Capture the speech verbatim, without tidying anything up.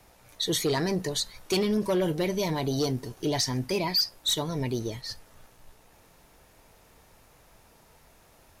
Sus filamentos tienen un color verde amarillento y las anteras son amarillas.